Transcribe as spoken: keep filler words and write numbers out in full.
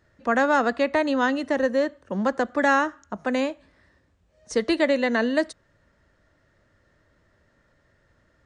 புடவை அவள் கேட்டால் நீ வாங்கி தர்றது ரொம்ப தப்புடா அப்பனே. செட்டி கடையில் நல்ல